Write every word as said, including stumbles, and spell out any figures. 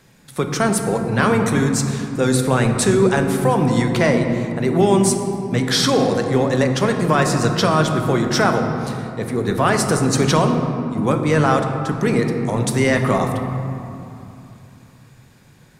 For transport now includes those flying to and from the U K, and it warns, make sure that your electronic devices are charged before you travel. If your device doesn't switch on, you won't be allowed to bring it onto the aircraft.